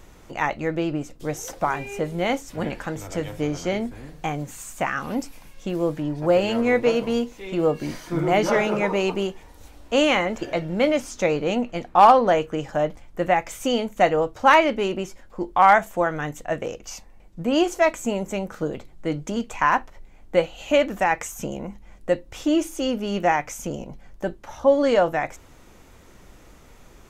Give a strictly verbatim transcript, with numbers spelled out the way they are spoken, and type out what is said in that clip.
at your baby's responsiveness when it comes to vision and sound. He will be weighing your baby, he will be measuring your baby, and administrating, in all likelihood, the vaccines that will apply to babies who are four months of age. These vaccines include the D TAP, the H I B vaccine, the P C V vaccine, the polio vaccine.